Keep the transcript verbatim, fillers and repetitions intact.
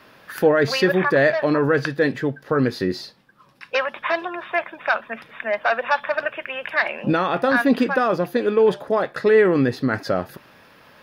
for a we civil debt on a residential premises? It would depend on the circumstance, Mister Smith. I would have to have a look at the account. No, I don't think it does. I think the law's quite clear on this matter.